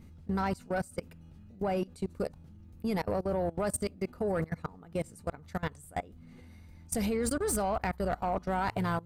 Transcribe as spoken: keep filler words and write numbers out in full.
nice rustic way to put, you know, a little rustic decor in your home, I guess is what I'm trying to say. So here's the result after they're all dry, and I